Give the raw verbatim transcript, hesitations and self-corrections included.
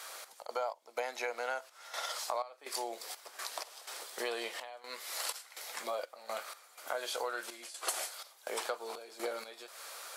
about the Banjo Minnow. A lot of people really have them, but I don't know. I just ordered these like a couple of days ago, and they just